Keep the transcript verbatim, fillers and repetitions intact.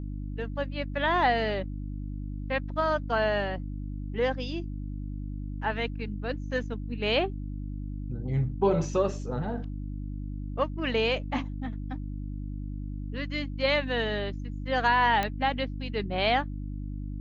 Le premier plat, euh, je vais prendre euh, le riz avec une bonne sauce au poulet. Une bonne sauce, hein? Au poulet. Le deuxième, euh, ce sera un plat de fruits de mer